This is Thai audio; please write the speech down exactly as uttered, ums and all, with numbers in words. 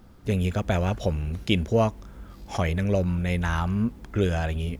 อย่างนี้ก็แปลว่าผมกินพวกหอยนางรมในน้ำเกลืออะไรอย่างนี้